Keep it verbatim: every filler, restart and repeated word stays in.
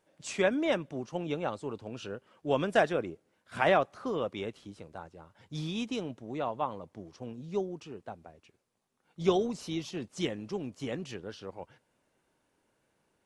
全面补充营养素的同时，我们在这里还要特别提醒大家，一定不要忘了补充优质蛋白质，尤其是减重减脂的时候。